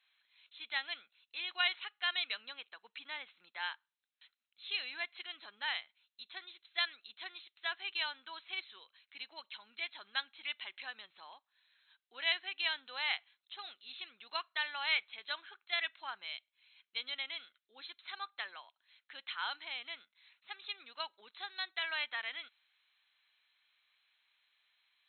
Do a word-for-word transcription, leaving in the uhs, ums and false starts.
시장은 일괄 삭감을 명령했다고 비난했습니다. 시의회 측은 전날 이천이십삼 이천이십사 회계연도 세수 그리고 경제 전망치를 발표하면서 올해 회계연도에 총 이십육억 달러의 재정 흑자를 포함해 내년에는 오십삼억 달러, 그 다음 해에는 삼십육억 오천만 달러에 달하는